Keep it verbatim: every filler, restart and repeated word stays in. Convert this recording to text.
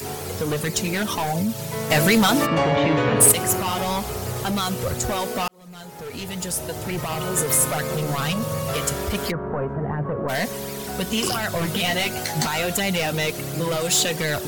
delivered to your home every month. You can choose a six bottle a month or twelve bottle a month, or even just the three bottles of sparkling wine. You get to pick your poison, as it were. But these are organic, biodynamic, low sugar,